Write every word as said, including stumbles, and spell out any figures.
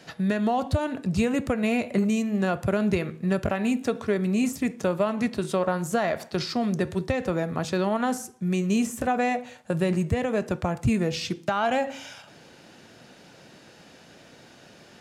Me moton Dielli për ne lind në Perëndim, në prani të kryeministrit të vendit Zoran Zaev, të shumë deputetëve Maqedonas, ministrave dhe liderëve të partive shqiptare,